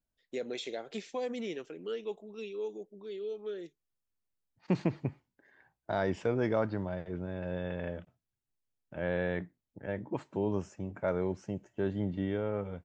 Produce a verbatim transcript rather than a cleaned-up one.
E a mãe chegava, que foi, menina? Eu falei, mãe, Goku ganhou, Goku ganhou, mãe. Ah, isso é legal demais, né? É, é gostoso, assim, cara. Eu sinto que hoje em dia.